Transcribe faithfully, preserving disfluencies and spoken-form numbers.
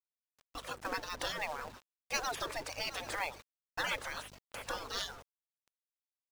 I took them into the dining room, gave them something to eat and drink. Breakfast, they told them.